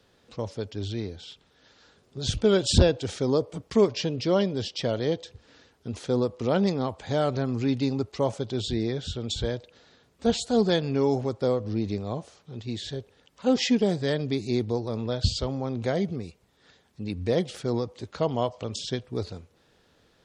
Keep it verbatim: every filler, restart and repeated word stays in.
prophet Esaias. The Spirit said to Philip, "Approach and join this chariot." And Philip, running up, heard him reading the prophet Esaias, and said, "Dost thou then know what thou art reading of?" And he said, "How should I then be able unless someone guide me?" And he begged Philip to come up and sit with him.